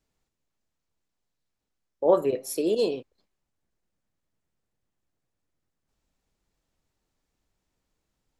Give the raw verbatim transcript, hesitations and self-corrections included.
Obvio, sí.